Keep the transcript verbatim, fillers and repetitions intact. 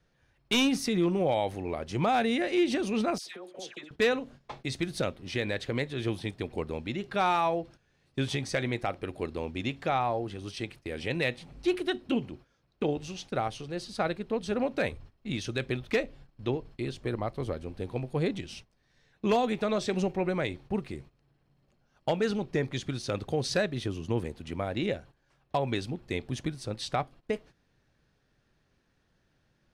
e inseriu no óvulo lá de Maria e Jesus nasceu concebido pelo Espírito Santo. Geneticamente, Jesus tinha que ter um cordão umbilical, Jesus tinha que ser alimentado pelo cordão umbilical, Jesus tinha que ter a genética, tinha que ter tudo. Todos os traços necessários que todo ser humano tem. E isso depende do quê? Do espermatozoide. Não tem como correr disso. Logo, então, nós temos um problema aí. Por quê? Ao mesmo tempo que o Espírito Santo concebe Jesus no ventre de Maria, ao mesmo tempo o Espírito Santo está pecando.